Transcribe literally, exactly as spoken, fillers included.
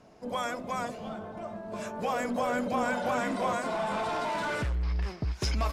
Wine, wine, wine, wine, wine, wine, wine. My